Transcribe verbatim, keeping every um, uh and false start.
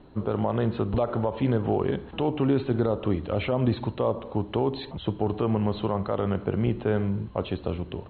în permanență dacă va fi nevoie. Totul este gratuit. Așa am discutat cu toți, suportăm în măsura în care ne permitem acest ajutor.